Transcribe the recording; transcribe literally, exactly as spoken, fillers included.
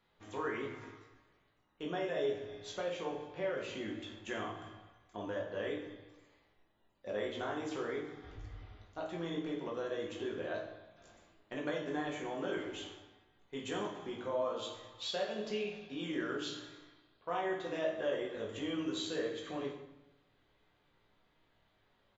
three, he made a special parachute jump on that day at age ninety-three. Not too many people of that age do that. And it made the national news. He jumped because seventy years prior to that date of June the sixth, twenty